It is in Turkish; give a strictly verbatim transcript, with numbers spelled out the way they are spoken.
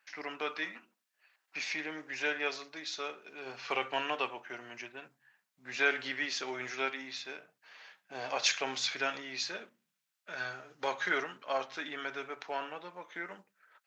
durumda değil. Bir film güzel yazıldıysa e, fragmanına da bakıyorum önceden. Güzel gibiyse, oyuncular iyiyse, e, açıklaması falan iyiyse e, bakıyorum. Artı IMDb puanına da bakıyorum.